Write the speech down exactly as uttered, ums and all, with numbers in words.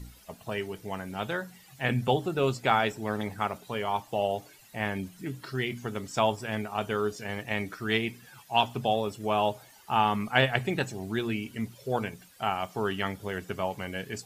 uh, play with one another. And both of those guys learning how to play off ball and create for themselves and others, and, and create off the ball as well. Um, I, I think that's really important uh, for a young player's development,